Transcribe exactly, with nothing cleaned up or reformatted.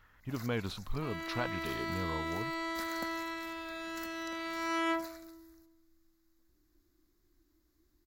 You'd have made a superb tragedy at Nero Wood.